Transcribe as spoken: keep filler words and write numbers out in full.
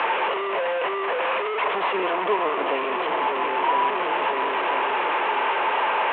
Что за ерунду вы выдаете?